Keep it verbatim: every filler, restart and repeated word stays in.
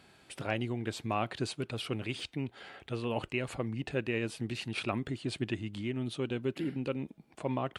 Reinigung des Marktes wird das schon richten. Das ist auch der Vermieter, der jetzt ein bisschen schlampig ist mit der Hygiene und so, der wird eben dann vom Markt